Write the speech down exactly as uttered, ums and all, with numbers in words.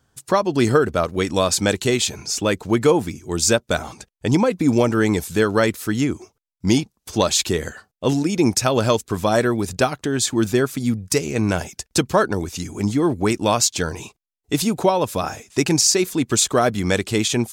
You've probably heard about weight loss medications like Wegovy or Zepbound, and you might be wondering if they're right for you. Meet PlushCare, a leading telehealth provider with doctors who are there for you day and night to partner with you in your weight loss journey. If you qualify, they can safely prescribe you medication